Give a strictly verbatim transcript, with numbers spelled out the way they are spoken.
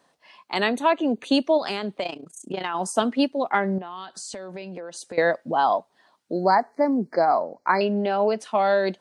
And I'm talking people and things. You know, some people are not serving your spirit well. Let them go. I know it's hard